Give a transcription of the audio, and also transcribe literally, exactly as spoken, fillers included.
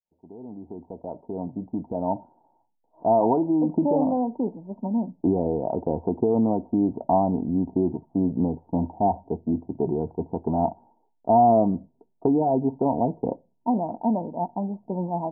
Today, be sure to check out Kaylyn's YouTube channel. Uh, what is your it's YouTube Kaylyn channel? Miller Keys. It's just my name. Yeah, yeah, okay. So Kaylyn Miller Keys on YouTube. She makes fantastic YouTube videos. Go check them out. Um, but yeah, I just don't like it. I know, I know you don't. I'm just giving you a hard